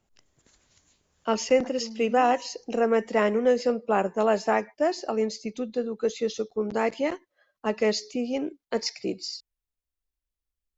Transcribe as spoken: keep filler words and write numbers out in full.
Els centres privats remetran un exemplar de les actes a l'Institut d'Educació Secundària a què estiguin adscrits.